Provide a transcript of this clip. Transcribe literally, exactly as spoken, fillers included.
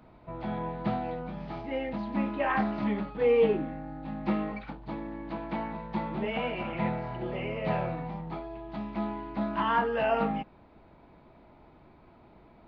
Since we got to be, let's live. I love you.